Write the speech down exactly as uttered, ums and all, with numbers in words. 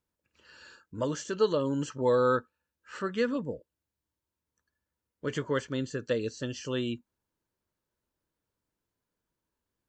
Most of the loans were forgivable, which of course means that they essentially